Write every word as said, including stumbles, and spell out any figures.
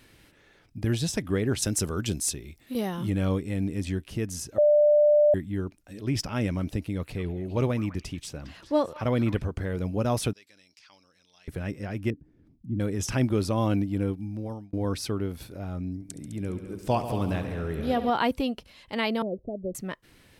there's just a greater sense of urgency. Yeah. You know, and as your kids are, you're, you're, at least I am, I'm thinking, okay, well, what do I need to teach them? Well, how do I need to prepare them? What else are they going to encounter in life? And I, I get, you know, as time goes on, you know, more and more sort of, um, you know, thoughtful in that area. Yeah. Well, I think, and I know I've said this